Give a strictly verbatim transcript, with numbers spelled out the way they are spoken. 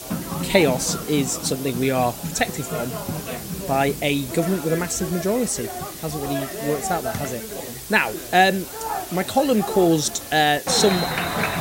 chaos is something we are protected from by a government with a massive majority. Hasn't really worked out that, has it? Now, um, my column caused uh, some